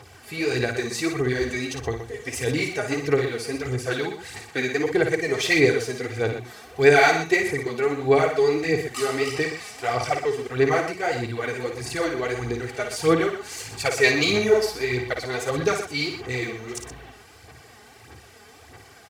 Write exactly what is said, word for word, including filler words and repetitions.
fío de la atención propiamente dicho con especialistas dentro de los centros de salud, pretendemos que la gente no llegue a los centros de salud, pueda antes encontrar un lugar donde efectivamente trabajar con su problemática y lugares de contención, lugares donde no estar solo, ya sean niños, eh, personas adultas y eh,